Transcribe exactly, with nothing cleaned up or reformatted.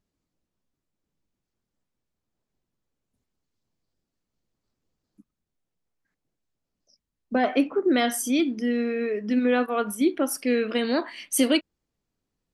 Bah écoute, merci de, de me l'avoir dit parce que vraiment, c'est vrai